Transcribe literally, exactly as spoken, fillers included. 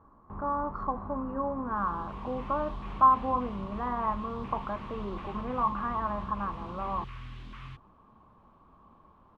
ก็เขาคงยุ่งอ่ะกูก็ตาบวมอย่างนี้แหละมึงปกติกูไม่ได้ร้องไห้อะไรขนาดนั้นหรอก